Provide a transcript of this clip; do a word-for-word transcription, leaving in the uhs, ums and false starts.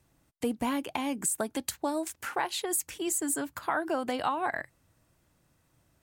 They bag eggs like the twelve precious pieces of cargo they are.